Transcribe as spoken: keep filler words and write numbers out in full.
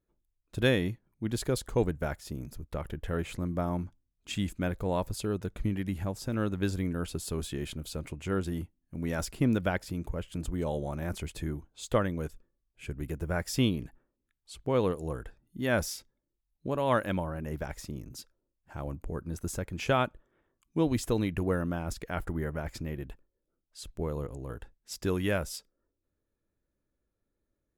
Today, we discuss COVID vaccines with Doctor Terry Schlimbaum, Chief Medical Officer of the Community Health Center of the Visiting Nurse Association of Central Jersey, and we ask him the vaccine questions we all want answers to, starting with, should we get the vaccine? Spoiler alert, yes. What are mRNA vaccines? How important is the second shot? Will we still need to wear a mask after we are vaccinated? Spoiler alert, still yes.